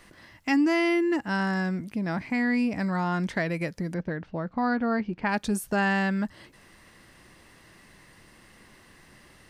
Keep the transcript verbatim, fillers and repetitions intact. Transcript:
And then, um, you know, Harry and Ron try to get through the third floor corridor. He catches them.